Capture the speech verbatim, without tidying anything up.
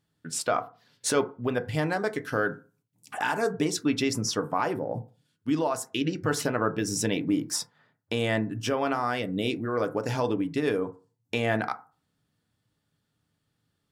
stuff. So when the pandemic occurred, out of basically Jason's survival, we lost eighty percent of our business in eight weeks. And Joe and I and Nate, we were like, what the hell do we do? And